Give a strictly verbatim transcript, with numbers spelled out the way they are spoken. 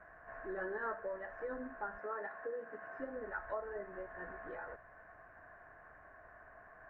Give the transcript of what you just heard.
La nueva población pasó a la jurisdicción de la Orden de Santiago.